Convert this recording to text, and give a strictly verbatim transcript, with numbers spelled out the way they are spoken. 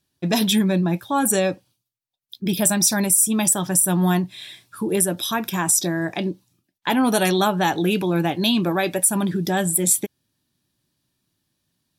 bedroom and my closet, because I'm starting to see myself as someone who is a podcaster. And I don't know that I love that label or that name, but right, but someone who does this thing.